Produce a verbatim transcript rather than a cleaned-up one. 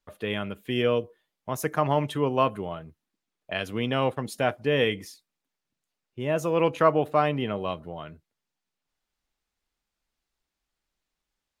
rough day on the field, wants to come home to a loved one. As we know from Steph Diggs, he has a little trouble finding a loved one.